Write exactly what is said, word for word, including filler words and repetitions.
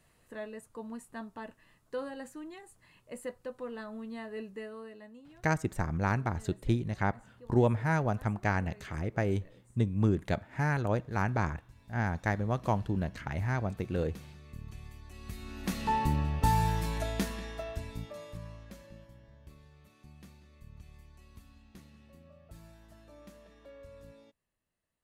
mostrarles cómo estampar todas las uñas excepto por la uña del dedo del anillo เก้าสิบสามล้านบาทสุทธินะครับรวมห้าวันทำการน่ะขายไป หนึ่งหมื่น กับห้าร้อยล้านบาทอ่ากลายเป็นว่ากองทุนน่ะขายห้าวันติดเลย